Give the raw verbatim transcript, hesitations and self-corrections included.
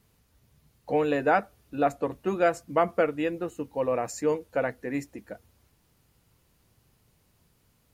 Con la edad, las tortugas van perdiendo su coloración característica.